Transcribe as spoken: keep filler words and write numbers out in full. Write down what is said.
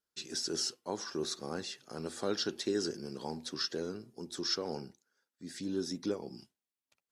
Ist es aufschlussreich, eine falsche These in den Raum zu stellen und zu schauen, wie viele sie glauben.